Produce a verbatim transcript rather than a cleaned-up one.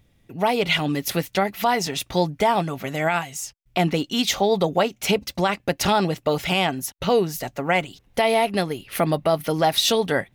riot helmets with dark visors pulled down over their eyes. And they each hold a white-tipped black baton with both hands, posed at the ready. Diagonally, from above the left shoulder,